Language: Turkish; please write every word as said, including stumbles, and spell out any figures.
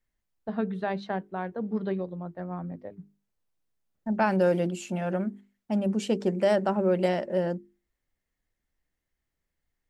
Daha güzel şartlarda burada yoluma devam ederim. Ben de öyle düşünüyorum. Hani bu şekilde daha böyle